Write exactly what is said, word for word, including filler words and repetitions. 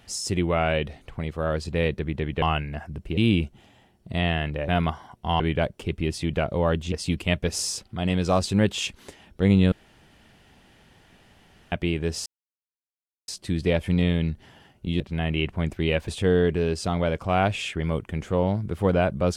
citywide, twenty-four hours a day at w w w dot on the P S U and at on w w w dot k p s u dot org S U campus. My name is Austin Rich, bringing you happy this Tuesday afternoon. You get to ninety-eight point three F S heard a song by The Clash, Remote Control. Before that, Buzz